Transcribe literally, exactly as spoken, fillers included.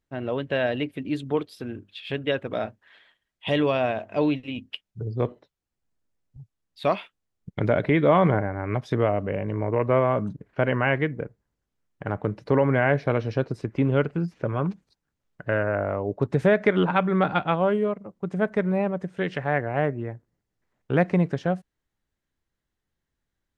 يعني لو انت ليك في الاي سبورتس الشاشات دي هتبقى حلوة قوي ليك. بالظبط. صح. ده اكيد. اه انا يعني عن نفسي بقى يعني الموضوع ده فارق معايا جدا. انا كنت طول عمري عايش على شاشات ال ستين هرتز، تمام. آه وكنت فاكر اللي قبل ما اغير كنت فاكر ان هي ما تفرقش حاجه، عادي يعني. لكن اكتشفت